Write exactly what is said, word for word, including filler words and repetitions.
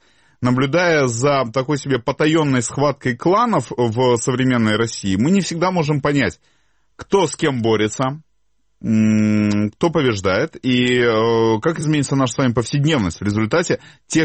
наблюдая за такой себе потаенной схваткой кланов в современной России, мы не всегда можем понять, кто с кем борется, кто побеждает и как изменится наша с вами повседневность в результате тех